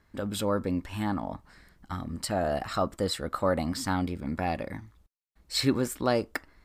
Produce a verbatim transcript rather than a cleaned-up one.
absorbing panel um, to help this recording sound even better. She was like,